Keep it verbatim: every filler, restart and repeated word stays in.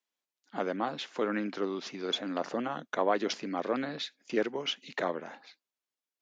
Además, fueron introducidos en la zona caballos cimarrones, ciervos y cabras.